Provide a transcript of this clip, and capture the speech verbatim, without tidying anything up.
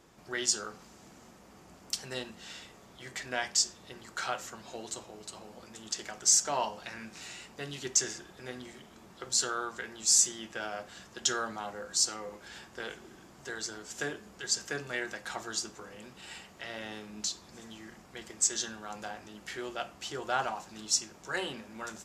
razor, and then you connect and you cut from hole to hole to hole, and then you take out the skull, and then you get to, and then you observe and you see the the dura mater. So the there's a thin there's a thin layer that covers the brain, and then you make incision around that, and then you peel that peel that off, and then you see the brain. And one of the